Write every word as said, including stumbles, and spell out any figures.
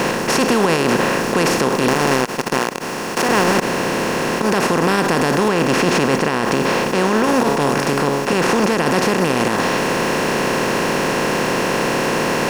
Citywave, questo il sarà un'onda formata da due edifici vetrati e un lungo portico che fungerà da cerniera.